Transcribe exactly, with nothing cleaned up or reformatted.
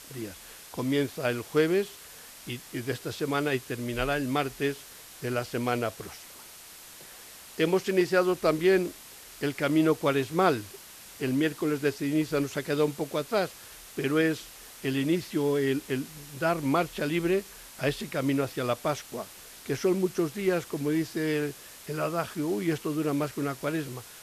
días. Comienza el jueves y, y de esta semana y terminará el martes de la semana próxima. Hemos iniciado también el camino cuaresmal. El miércoles de ceniza nos ha quedado un poco atrás, pero es el inicio, el, el dar marcha libre a ese camino hacia la Pascua, que son muchos días, como dice el, el adagio, uy, esto dura más que una cuaresma.